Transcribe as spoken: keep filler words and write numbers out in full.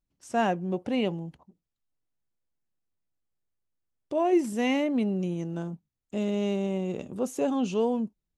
sabe? Meu primo. Pois é, menina. É, você arranjou.